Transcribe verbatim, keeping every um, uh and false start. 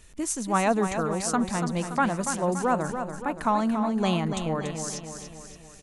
This is why other turtles sometimes make fun of a slow brother by calling him a land tortoise.